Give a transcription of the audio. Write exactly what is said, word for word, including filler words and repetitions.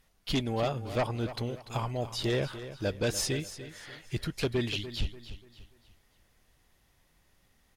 Quesnoy, Warneton, Armentières, la Bassée et toute la Belgique.